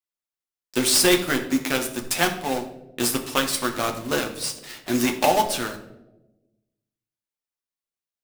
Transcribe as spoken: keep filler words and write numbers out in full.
They're sacred because the temple is the place where God lives, and the altar